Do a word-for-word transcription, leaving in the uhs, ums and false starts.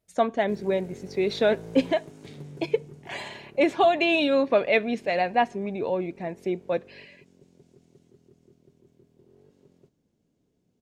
sometimes when the situation is holding you from every side, and that's really all you can say. But